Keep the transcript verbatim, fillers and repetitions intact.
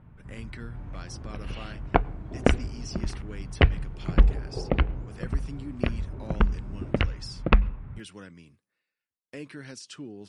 Anchor by Spotify. It's the easiest way to make a podcast with everything you need all in one place. Here's what I mean. Anchor has tools